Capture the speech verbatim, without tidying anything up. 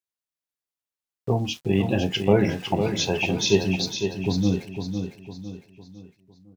Film speed and exposure compensation settings will move.